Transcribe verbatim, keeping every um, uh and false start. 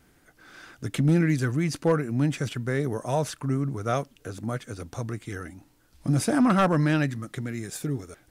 The communities of Reedsport and Winchester Bay were all screwed without as much as a public hearing. When the Salmon Harbor Management Committee is through with it,